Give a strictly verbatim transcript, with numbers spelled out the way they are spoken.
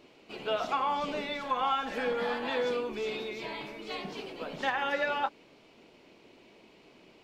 The only one who knew me, but now you're